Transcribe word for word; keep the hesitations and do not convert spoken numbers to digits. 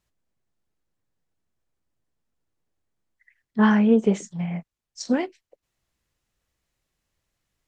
ああ、いいですね。それ、